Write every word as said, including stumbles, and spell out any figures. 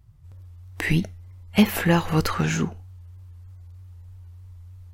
puis effleure votre joue.